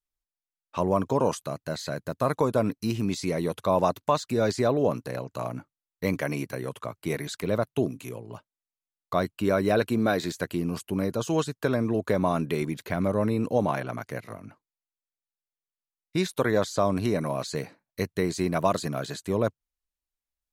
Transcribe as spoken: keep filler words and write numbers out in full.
Haluan korostaa tässä, että tarkoitan ihmisiä, jotka ovat paskiaisia luonteeltaan, enkä niitä, jotka kieriskelevät tunkiolla. Kaikkia jälkimmäisistä kiinnostuneita suosittelen lukemaan David Cameronin Oma elämäkerran. Historiassa on hienoa se, ettei siinä varsinaisesti ole